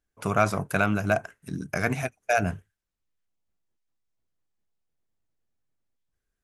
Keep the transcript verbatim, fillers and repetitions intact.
ورزع والكلام ده، لا الاغاني حلوه فعلا.